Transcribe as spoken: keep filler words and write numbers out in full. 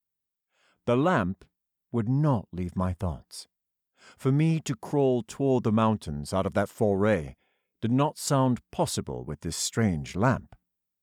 The lamp would not leave my thoughts. For me to crawl toward the mountains out of that foray did not sound possible with this strange lamp.